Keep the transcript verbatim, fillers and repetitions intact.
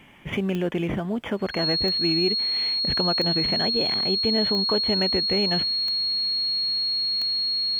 símil lo utilizo mucho porque a veces vivir es como que nos dicen, oye, ahí tienes un coche, métete y nos...